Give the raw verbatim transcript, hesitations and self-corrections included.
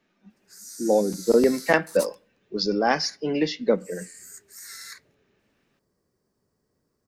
Lord William Campbell was the last English governor.